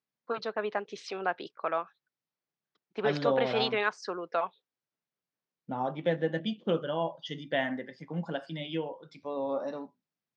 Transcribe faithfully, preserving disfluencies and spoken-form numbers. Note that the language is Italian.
Cui giocavi tantissimo da piccolo. Tipo il tuo preferito Allora in assoluto. No, dipende da piccolo però cioè dipende, perché comunque alla fine io tipo ero